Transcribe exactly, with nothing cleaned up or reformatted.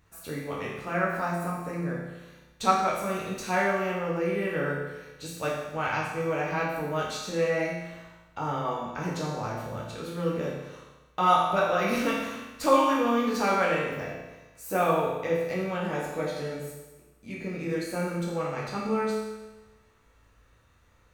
or you want me to clarify something or talk about something entirely unrelated, or just like want to ask me what I had for lunch today. Um, I had jambalaya for lunch. It was really good. Uh, but like totally willing to talk about anything. So if anyone has questions, you can either send them to one of my Tumblrs,